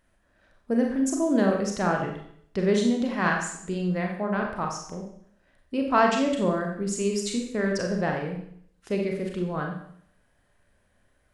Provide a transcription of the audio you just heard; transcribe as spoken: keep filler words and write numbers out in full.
When the principal note is dotted, division into halves being therefore not possible, the appoggiatura receives two-thirds of the value, figure fifty-one,